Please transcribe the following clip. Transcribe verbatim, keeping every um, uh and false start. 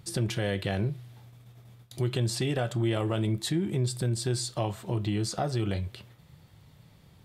system tray again, we can see that we are running two instances of Audius Azure Link.